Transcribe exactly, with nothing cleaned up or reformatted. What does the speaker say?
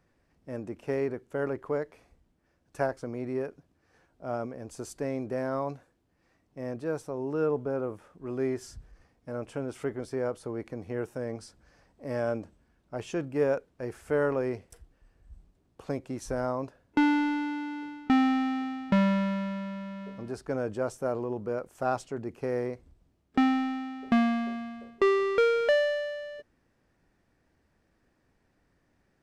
and decay to fairly quick, attacks immediate, um, and sustain down, and just a little bit of release. And I'll turn this frequency up so we can hear things. And I should get a fairly plinky sound. I'm just going to adjust that a little bit. Faster decay.